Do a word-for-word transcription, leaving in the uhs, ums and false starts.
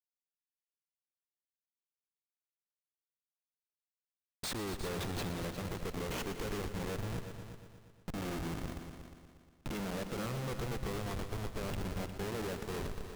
Sí, que es inseñar por los criterios modernos y, y nada, pero no tengo problema, no tengo que hacer más todo, ya que